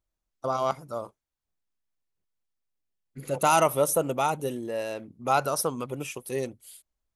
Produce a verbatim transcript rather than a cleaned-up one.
سبعة واحد اه. انت تعرف يا اسطى ان بعد ال بعد اصلا ما بين الشوطين